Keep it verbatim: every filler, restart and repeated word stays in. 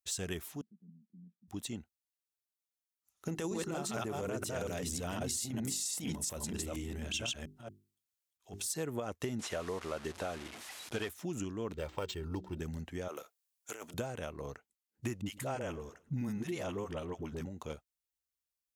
să refuze puțin. Când te uiți la adevărații artizani, simți stimă față de ei, nu-i așa? Observă atenția lor la detalii, refuzul lor de a face lucru de mântuială, răbdarea lor, dedicarea lor, mândria lor la locul de muncă.